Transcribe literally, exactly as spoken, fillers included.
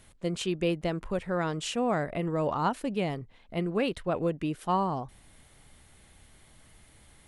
Then she bade them put her on shore and row off again, and wait what would befall.